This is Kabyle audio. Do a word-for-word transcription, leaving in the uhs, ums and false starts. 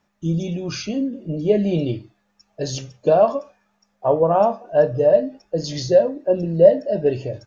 Ililucen n yal-ini: azeggaɣ, awraɣ, adal, azegzaw, amellal, aberkan.